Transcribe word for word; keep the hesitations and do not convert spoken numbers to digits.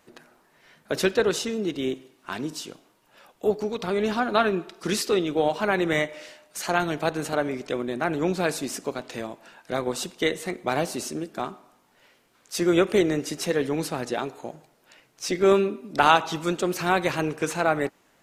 절대로 쉬운 일이 아니지요. 어, 그거 당연히 하나, 나는 그리스도인이고 하나님의 사랑을 받은 사람이기 때문에 나는 용서할 수 있을 것 같아요 라고 쉽게 말할 수 있습니까? 지금 옆에 있는 지체를 용서하지 않고 지금 나 기분 좀 상하게 한 그 사람의